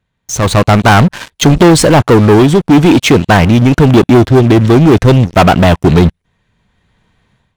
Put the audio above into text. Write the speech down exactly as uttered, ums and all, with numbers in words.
sáu sáu tám tám, chúng tôi sẽ là cầu nối giúp quý vị truyền tải đi những thông điệp yêu thương đến với người thân và bạn bè của mình.